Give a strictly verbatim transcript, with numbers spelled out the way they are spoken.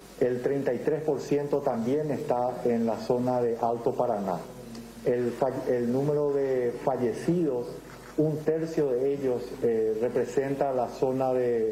El treinta y tres por ciento también está en la zona de Alto Paraná. El, el número de fallecidos, un tercio de ellos eh, representa la zona de